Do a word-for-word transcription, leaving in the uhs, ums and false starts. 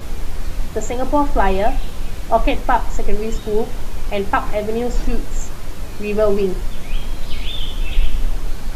the Singapore Flyer, Orchid Park Secondary School, and Park Avenue Suites River Wing.